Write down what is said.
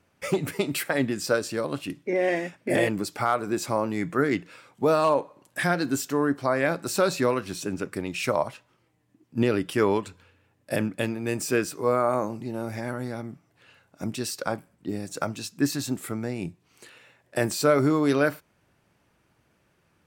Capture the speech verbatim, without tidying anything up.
He'd been trained in sociology yeah, yeah. and was part of this whole new breed. Well, how did the story play out? The sociologist ends up getting shot, nearly killed, and, and then says, well, you know, Harry, I'm I'm just, I, yeah, it's, I'm just, this isn't for me. And so who are we left?